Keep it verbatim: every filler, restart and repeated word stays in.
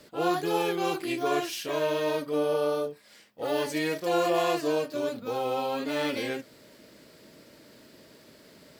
a dolgok igazsága, azért alázatodban elért.